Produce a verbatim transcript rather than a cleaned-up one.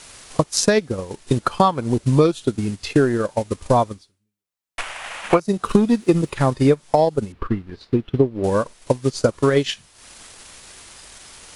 Otsego, in common with most of the interior of the province of New York, was included in the county of Albany previously to the War of the Separation.